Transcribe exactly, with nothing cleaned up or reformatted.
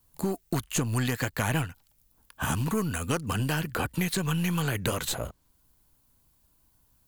को उच्च मूल्यका कारण हाम्रो नगद भण्डार घट्नेछ भन्ने मलाई डर छ।